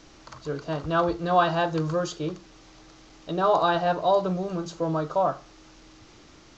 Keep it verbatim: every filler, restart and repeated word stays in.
zero ten. Now we, now I have the reverse key, and now I have all the movements for my car.